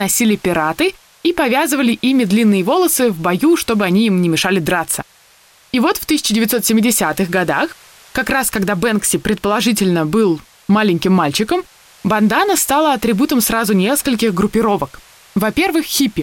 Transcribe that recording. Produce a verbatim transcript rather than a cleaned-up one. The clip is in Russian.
носили пираты и повязывали ими длинные волосы в бою, чтобы они им не мешали драться. И вот в тысяча девятьсот семидесятых годах, как раз когда Бэнкси предположительно был маленьким мальчиком, бандана стала атрибутом сразу нескольких группировок. Во-первых, хиппи.